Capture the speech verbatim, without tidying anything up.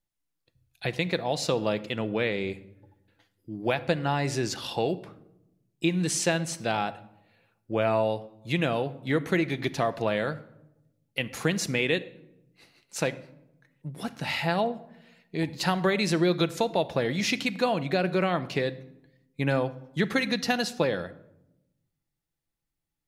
I think it also, like, in a way, weaponizes hope in the sense that, well, you know, you're a pretty good guitar player and Prince made it. It's like, what the hell? Tom Brady's a real good football player. You should keep going. You got a good arm, kid. You know, you're a pretty good tennis player.